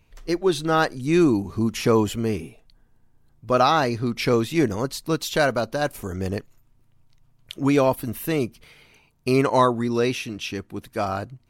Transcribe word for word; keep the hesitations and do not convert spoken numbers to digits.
It was not you who chose me, but I who chose you. Now, let's let's chat about that for a minute. We often think in our relationship with God